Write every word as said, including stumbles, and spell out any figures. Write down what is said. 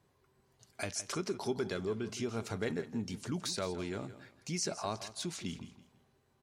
Als dritte Gruppe der Wirbeltiere verwendeten die Flugsaurier diese Art zu fliegen.